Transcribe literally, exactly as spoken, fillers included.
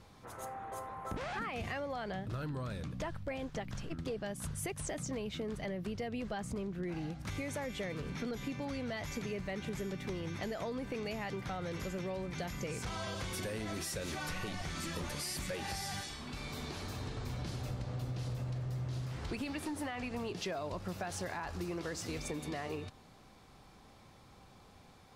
Hi, I'm Alana. And I'm Ryan. Duck brand duct tape gave us six destinations and a V W bus named Rudy. Here's our journey, from the people we met to the adventures in between, and the only thing they had in common was a roll of duct tape. Today we send tape into space. We came to Cincinnati to meet Joe, a professor at the University of Cincinnati.